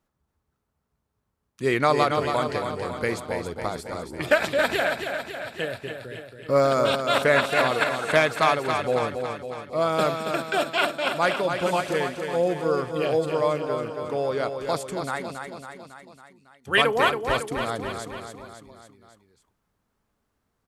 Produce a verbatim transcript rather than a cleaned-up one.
Yeah, you're not allowed yeah, to bunt it. In baseball, they passed that rule. uh, fans, thought it, fans thought it was boring. Um, Michael Bunting, over, yeah, over, under, goal, yeah, plus two ninety. Three to one? Plus two ninety.